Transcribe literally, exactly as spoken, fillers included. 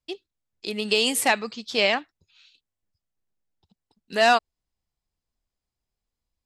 E, e ninguém sabe o que que é. Não,